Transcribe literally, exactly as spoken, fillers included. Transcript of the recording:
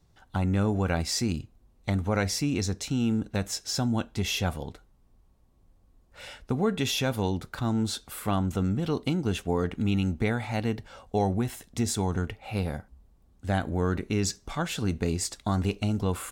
I know what I see, and what I see is a team that's somewhat disheveled. The word disheveled comes from the Middle English word meaning bareheaded or with disordered hair. That word is partially based on the Anglo